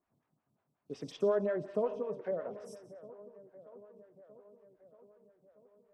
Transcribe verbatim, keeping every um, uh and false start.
This extraordinary socialist paradox